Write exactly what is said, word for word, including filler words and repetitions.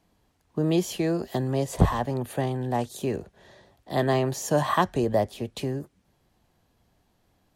We miss you and miss having a friend like you, and I am so happy that you too